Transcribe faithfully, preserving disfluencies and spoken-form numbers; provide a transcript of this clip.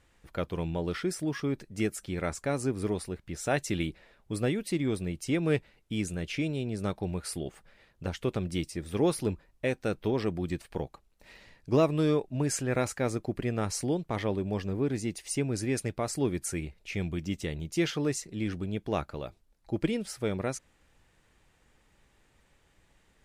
в котором малыши слушают детские рассказы взрослых писателей, узнают серьезные темы и значения незнакомых слов. Да что там дети, взрослым это тоже будет впрок. Главную мысль рассказа «Куприна слон», пожалуй, можно выразить всем известной пословицей «Чем бы дитя не тешилось, лишь бы не плакало». Куприн в своем рассказе